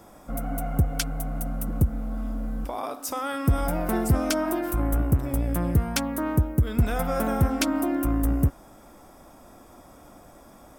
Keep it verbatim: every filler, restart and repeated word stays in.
Part-time love is a life around here. We're never done.